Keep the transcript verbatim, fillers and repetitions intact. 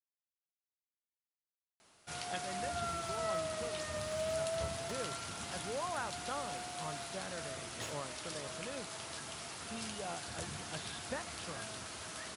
As I mentioned, these are all on equipment you're not supposed to do. As we're all outside on Saturday or on Sunday afternoon, the uh, a, a spectrum